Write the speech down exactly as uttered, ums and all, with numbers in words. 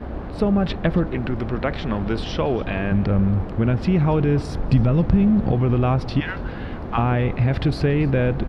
so much effort into the production of this show, and um, when I see how it is developing over the last year, I have to say that